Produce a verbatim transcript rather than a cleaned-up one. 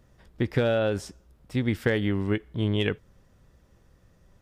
because to be fair, you re you need a